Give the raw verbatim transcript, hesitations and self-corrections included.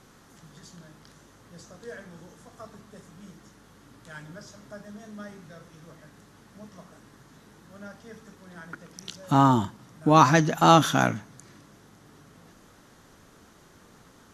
في جسمه يستطيع الوضوء فقط التثبيت، يعني مسح القدمين ما يقدر يروح مطلقا. هنا كيف تكون يعني تكليفه؟ آه واحد آخر